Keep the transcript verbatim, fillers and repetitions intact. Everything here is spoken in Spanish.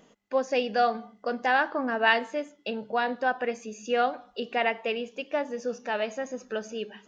Poseidón contaba con avances en cuanto a precisión y características de sus cabezas explosivas.